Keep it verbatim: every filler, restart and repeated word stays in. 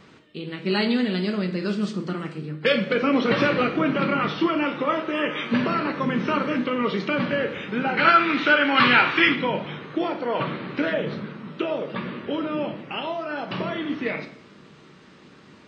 En aquel año, en el año noventa y dos, nos contaron aquello. Empezamos a echar la cuenta atrás, suena el cohete, van a comenzar dentro de unos instantes la gran ceremonia. Cinco, cuatro, tres, dos, uno, ahora va a iniciar.